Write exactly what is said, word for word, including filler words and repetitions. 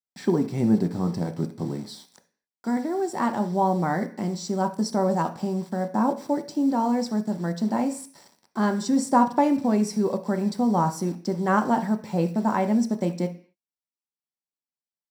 initially came into contact with police? Gardner was at a Walmart, and she left the store without paying for about fourteen dollars worth of merchandise. Um, she was stopped by employees who, according to a lawsuit, did not let her pay for the items, but they did